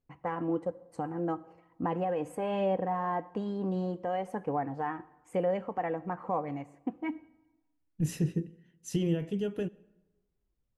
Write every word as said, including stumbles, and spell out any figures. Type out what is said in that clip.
Estaba mucho sonando María Becerra, Tini, todo eso, que bueno, ya se lo dejo para los más jóvenes. Sí, mira que yo pensé